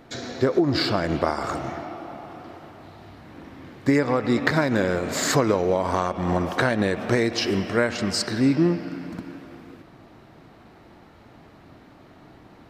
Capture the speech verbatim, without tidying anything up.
der Unscheinbaren, derer, die keine Follower haben und keine Page Impressions kriegen,